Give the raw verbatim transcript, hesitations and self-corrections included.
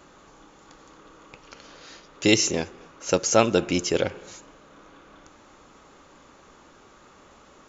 песня сапсан до питера